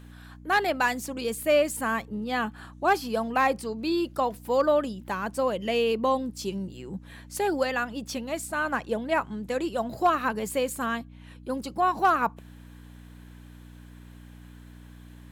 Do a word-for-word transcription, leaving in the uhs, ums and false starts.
咱的万斯利的洗衫液啊，我是用来自美国佛罗里达州的柠檬精油。所以有的人伊穿的衫啊，用了毋对你用化学的洗衫，用一罐化学